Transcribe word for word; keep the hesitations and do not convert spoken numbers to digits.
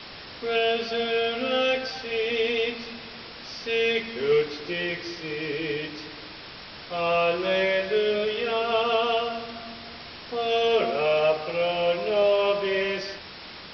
Resurrexit, sicut dixit, Alleluia, ora pro nobis